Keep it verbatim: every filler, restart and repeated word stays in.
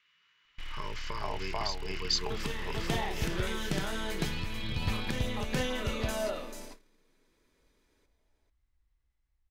How far away is over?